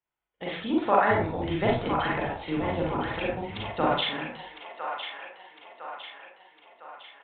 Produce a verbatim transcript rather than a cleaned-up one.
Es ging vor allem um die Westintegration der Demokratie Deutschland.